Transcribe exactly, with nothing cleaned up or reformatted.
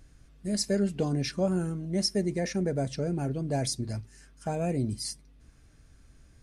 نصف روز دانشگاهم، نصف دیگه‌شم به بچه‌های مردم درس میدم. خبری نیست.